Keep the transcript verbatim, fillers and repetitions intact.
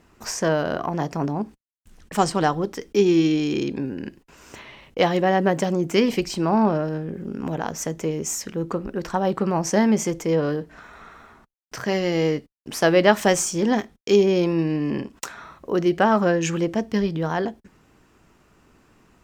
euh, en attendant, enfin sur la route et mmh et arrivée à la maternité, effectivement, heu, voilà, c'était c le com le travail commençait, mais c'était, heu, très ça avait l'air facile et mmh, au départ, heu, je voulais pas de péridurale